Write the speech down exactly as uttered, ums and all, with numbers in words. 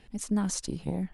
It's nasty here.